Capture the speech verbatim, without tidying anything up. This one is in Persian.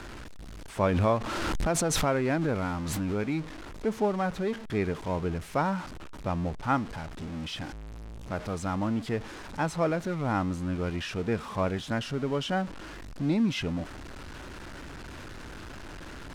فایل ها پس از فرایند رمزنگاری به فرمت های غیر قابل فهم و مبهم تبدیل میشن و تا زمانی که از حالت رمزنگاری شده خارج نشده باشن نمیشه